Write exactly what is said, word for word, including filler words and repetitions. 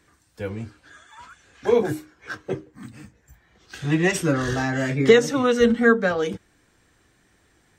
Dummy. Move! Look at this little lad right here. Guess who was in her belly?